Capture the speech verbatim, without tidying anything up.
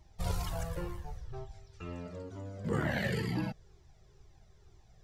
Brain.